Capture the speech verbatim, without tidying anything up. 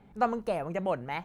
ตอนมึงแก่มึงจะบ่นไหม